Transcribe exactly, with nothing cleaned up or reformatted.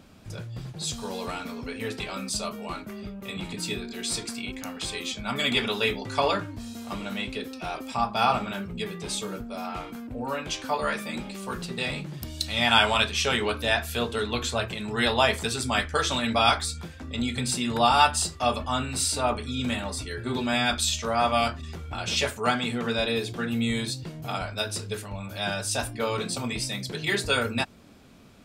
To scroll around a little bit. Here's the unsub one, and you can see that there's sixty-eight conversation. I'm going to give it a label color. I'm going to make it uh, pop out. I'm going to give it this sort of uh, orange color, I think, for today. And I wanted to show you what that filter looks like in real life. This is my personal inbox, and you can see lots of unsub emails here. Google Maps, Strava, uh, Chef Remy, whoever that is, Brittany Muse, uh, that's a different one, uh, Seth Godin, and some of these things. But here's the